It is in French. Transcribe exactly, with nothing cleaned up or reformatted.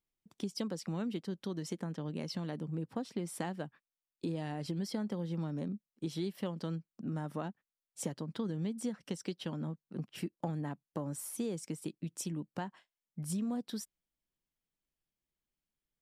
question parce que moi-même, j'étais autour de cette interrogation-là. Donc, mes proches le savent. Et euh, je me suis interrogée moi-même et j'ai fait entendre ma voix. C'est à ton tour de me dire qu'est-ce que tu en as, tu en as pensé. Est-ce que c'est utile ou pas? Dis-moi tout ça.